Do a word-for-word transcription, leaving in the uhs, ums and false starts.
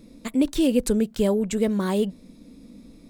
Nĩkĩĩ gĩtũmi kĩa njuge maĩ